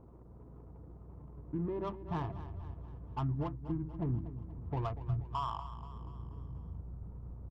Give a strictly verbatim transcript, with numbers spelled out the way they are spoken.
We made our stand and what we think for like an hour.